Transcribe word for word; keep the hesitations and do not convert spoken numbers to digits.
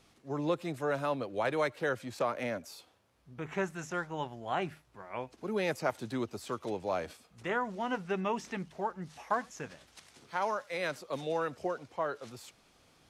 We're looking for a helmet. Why do I care if you saw ants? Because the circle of life, bro. What do ants have to do with the circle of life? They're one of the most important parts of it. How are ants a more important part of the...